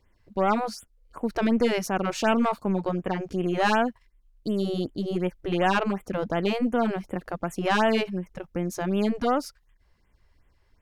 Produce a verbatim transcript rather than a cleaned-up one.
podamos justamente desarrollarnos como con tranquilidad y, y desplegar nuestro talento, nuestras capacidades, nuestros pensamientos